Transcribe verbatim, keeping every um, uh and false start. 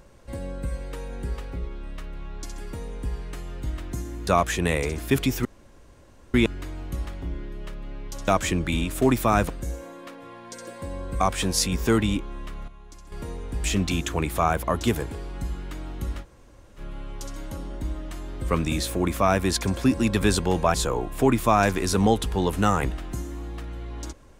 Option A, fifty-three. Option B, forty-five. Option C, thirty. Option D, twenty-five are given. From these, forty-five is completely divisible by, so forty-five is a multiple of nine.